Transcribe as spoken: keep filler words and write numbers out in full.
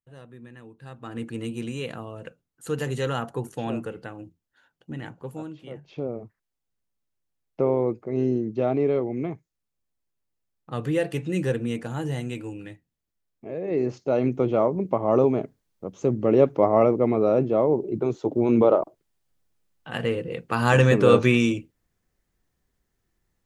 था, अभी मैंने उठा पानी पीने के लिए और सोचा कि चलो आपको फोन अच्छा। करता हूँ। तो मैंने आपको फोन अच्छा किया। अच्छा। तो कहीं जा नहीं रहे हो घूमने? अभी यार कितनी गर्मी है, कहाँ जाएंगे घूमने। अरे इस टाइम तो जाओ तुम पहाड़ों में। सबसे बढ़िया पहाड़ का मजा है, जाओ एकदम सुकून भरा। अरे अरे, पहाड़ में सबसे तो अभी बेस्ट।